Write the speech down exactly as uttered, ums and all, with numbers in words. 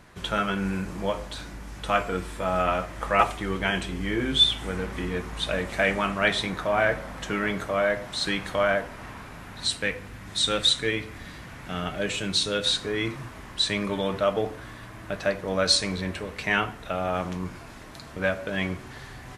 Determine what type of uh, craft you were going to use, whether it be a, say, a K one racing kayak, touring kayak, sea kayak, spec surf ski, uh, ocean surf ski, single or double. I take all those things into account um, without being